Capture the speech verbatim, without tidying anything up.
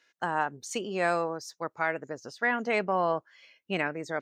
um, C E Os were part of the Business Roundtable. You know, these are